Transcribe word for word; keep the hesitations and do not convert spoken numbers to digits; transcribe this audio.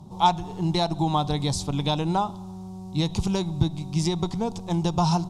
እንዲያድጉ ማድረግ ያስፈልጋልና የክፍለ ጊዜ ብክነት እንደ ባህል